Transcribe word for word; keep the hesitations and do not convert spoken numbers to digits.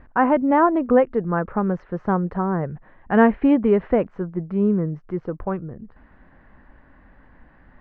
I had now neglected my promise for some time, and I feared the effects of the demon's disappointment.